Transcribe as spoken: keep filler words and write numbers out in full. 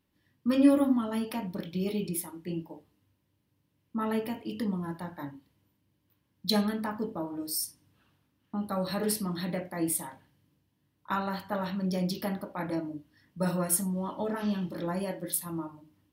menyuruh malaikat berdiri di sampingku. Malaikat itu mengatakan, "Jangan takut, Paulus. Engkau harus menghadap Kaisar. Allah telah menjanjikan kepadamu bahwa semua orang yang berlayar bersamamu